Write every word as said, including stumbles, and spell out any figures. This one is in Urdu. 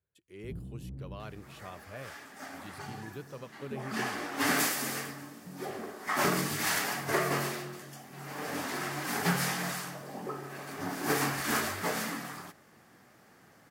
ایک خوشگوار انکشاف ہے جس کی مجھے توقع نہیں تھی۔